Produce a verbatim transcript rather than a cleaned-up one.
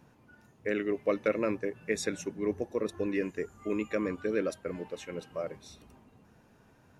El grupo alternante es el subgrupo correspondiente únicamente de las permutaciones pares.